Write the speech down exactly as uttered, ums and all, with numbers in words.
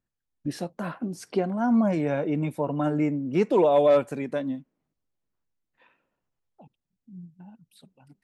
Bisa tahan sekian lama ya ini formalin, gitu loh awal ceritanya. Absurd banget.